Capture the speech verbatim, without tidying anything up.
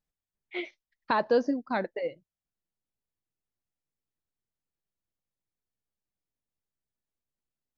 हाथों से उखाड़ते हैं।